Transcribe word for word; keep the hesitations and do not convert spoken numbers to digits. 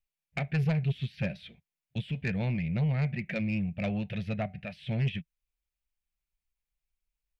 Apesar do sucesso, o Super-Homem não abre caminho para outras adaptações de